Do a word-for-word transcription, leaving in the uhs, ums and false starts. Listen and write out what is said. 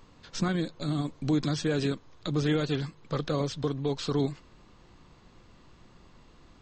С нами э, будет на связи обозреватель портала спортбокс точка ру